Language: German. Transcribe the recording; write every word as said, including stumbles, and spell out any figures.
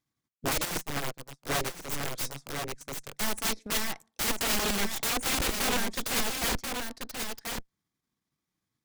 Nee, das war weiter. Was war der nächste Step? Was war der nächste Step? Also ich war, also ich war total, total, total, total